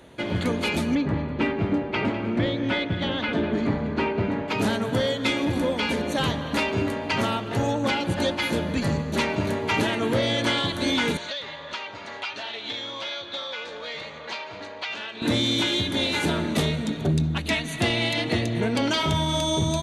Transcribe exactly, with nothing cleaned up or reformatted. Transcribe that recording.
Close to me, make me kind of weak. And when you hold me tight, my poor heart skips a beat. And when I hear you say that you will go away and leave me someday, I can't stand it. No.